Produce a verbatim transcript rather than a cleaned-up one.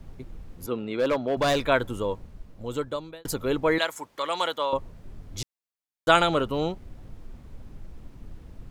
जमनीवेलो mobile काड तुजो. म्हजो dumbbell सकयल पडल्यार फुट्टलो मरे तो. जाणा मरे तूं?